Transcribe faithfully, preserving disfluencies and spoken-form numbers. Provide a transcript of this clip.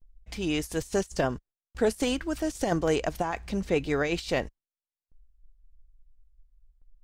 To use the system, proceed with assembly of that configuration.